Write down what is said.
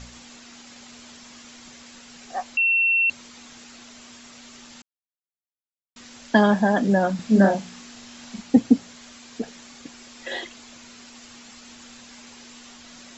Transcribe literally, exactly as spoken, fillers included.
Ajá, no, no.